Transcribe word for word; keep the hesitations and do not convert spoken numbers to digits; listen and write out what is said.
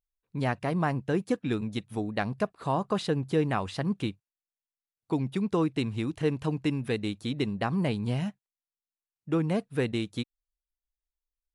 Nhà cái mang tới chất lượng dịch vụ đẳng cấp khó có sân chơi nào sánh kịp. Cùng chúng tôi tìm hiểu thêm thông tin về địa chỉ đình đám này nhé. Đôi nét về địa chỉ